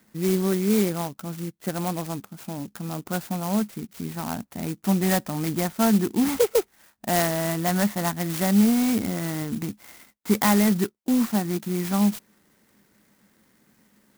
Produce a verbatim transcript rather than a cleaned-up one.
Je vais évoluer et bon, quand je dis que t'es vraiment dans un poisson, comme un poisson dans l'eau, tu, tu genre, t'as étondé là ton mégaphone de ouf. Euh, la meuf, elle arrête jamais. Euh, t'es à l'aise de ouf avec les gens.